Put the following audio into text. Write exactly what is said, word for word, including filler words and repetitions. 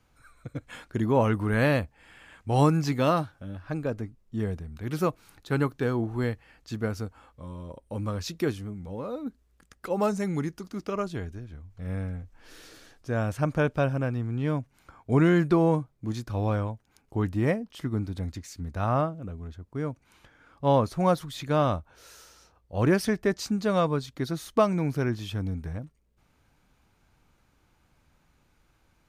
그리고 얼굴에 먼지가 한가득이어야 됩니다. 그래서 저녁 때 오후에 집에 와서 어, 엄마가 씻겨주면 뭐 검은색 물이 뚝뚝 떨어져야 되죠. 예. 자, 삼팔팔 하나님은요. 오늘도 무지 더워요. 골디에 출근 도장 찍습니다. 라고 그러셨고요. 어, 송하숙 씨가 어렸을 때 친정아버지께서 수박 농사를 지셨는데